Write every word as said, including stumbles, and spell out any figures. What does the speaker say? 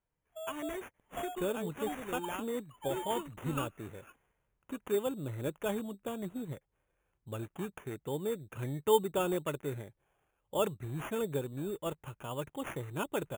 sir, मुझे सच में बहुत घिन आती है कि केवल मेहनत का ही मुद्दा नहीं है, बल्कि खेतों में घंटों बिताने पड़ते हैं और भीषण गर्मी और थकावट को सहना पड़ता